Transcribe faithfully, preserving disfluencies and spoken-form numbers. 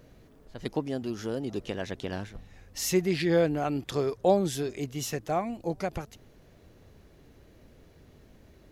Ça fait combien de jeunes et de quel âge à quel âge? C'est des jeunes entre onze et dix-sept ans au cas particulier.